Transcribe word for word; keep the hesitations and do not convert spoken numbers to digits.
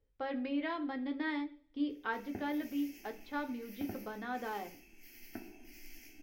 पर मेरा मन्नना ऐ कि अजकल बी अच्छा म्यूजिक बना दा ऐ